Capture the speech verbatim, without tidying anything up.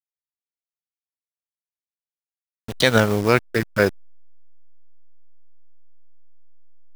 Genel olarak beklerdim.